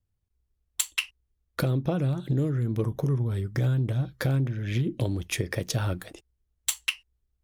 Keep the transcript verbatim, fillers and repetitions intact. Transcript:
Kampala n'orurembo rukuru rwa Uganda kandi ruri omu kicweka ky'ahagati.